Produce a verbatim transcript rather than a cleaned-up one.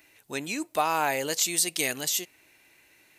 When you buy, let's use again, let's just